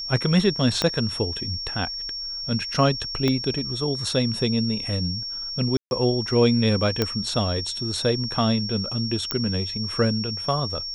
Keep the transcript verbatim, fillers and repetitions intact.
I committed my second fault in tact, and tried to plead that it was all the same thing in the end, and we were all drawing near by different sides to the same kind and undiscriminating friend and father.